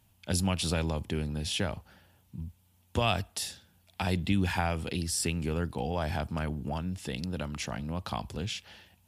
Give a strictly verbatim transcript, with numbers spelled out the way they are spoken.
as much as I love doing this show. But I do have a singular goal. I have my one thing that I'm trying to accomplish,